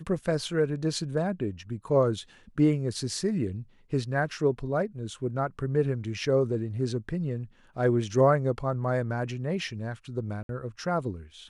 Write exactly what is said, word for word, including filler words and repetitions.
professor at a disadvantage because, being a Sicilian, his natural politeness would not permit him to show that in his opinion I was drawing upon my imagination after the manner of travelers.